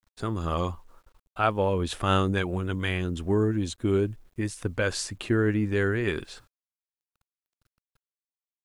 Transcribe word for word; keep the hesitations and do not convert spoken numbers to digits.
Somehow, I've always found that when a man's word is good, it's the best security there is.